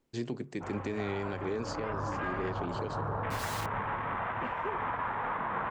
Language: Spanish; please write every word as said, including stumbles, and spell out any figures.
Si tú que te- te- tienes una creencia, si eres religioso.